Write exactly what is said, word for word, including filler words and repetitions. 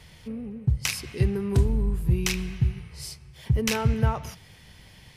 In the movies, and I'm not